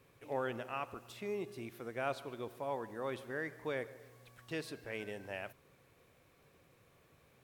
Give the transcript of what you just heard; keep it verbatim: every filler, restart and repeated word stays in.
or an opportunity for the gospel to go forward, you're always very quick to participate in that.